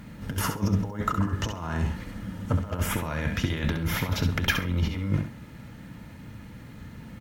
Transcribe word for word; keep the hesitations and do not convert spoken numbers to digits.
Before the boy could reply, a butterfly appeared and fluttered between him